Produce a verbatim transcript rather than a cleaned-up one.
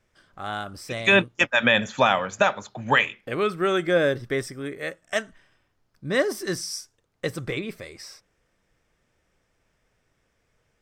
Um, saying good, give that man his flowers. That was great. It was really good. Basically, and Miz is it's a baby face.